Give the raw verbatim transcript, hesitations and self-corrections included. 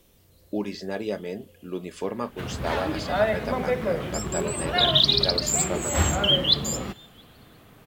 Originàriament, l'uniforme constava de samarreta blanca, pantaló negre i calces de mateix color.